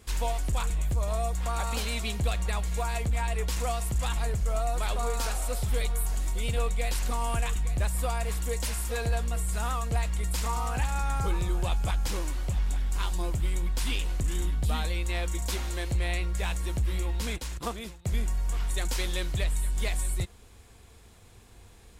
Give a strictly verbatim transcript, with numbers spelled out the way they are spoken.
Fuck, fuck, fuck, I believe in God, now why me I dey prosper. My ways are so straight, you know get corner. That's why the streets is still in my song like it's corner. Oluwa Bakun, I'm a real G, ballin' every team, man, man, that's the real me. See, I'm feeling blessed, yes.